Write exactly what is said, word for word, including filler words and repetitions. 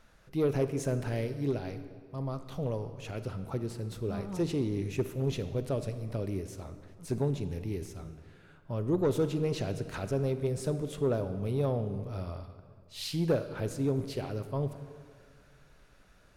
第二胎、第三胎一来，妈妈痛了，小孩子很快就生出来，这些也有些风险会造成阴道裂伤、子宫颈的裂伤。哦，如果说今天小孩子卡在那边生不出来，我们用呃吸的还是用夹的方法，